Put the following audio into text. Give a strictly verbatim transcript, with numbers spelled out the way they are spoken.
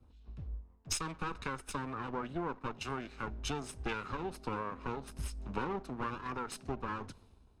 Some podcasts on our Europa jury had just their host or hosts vote, while others pulled out.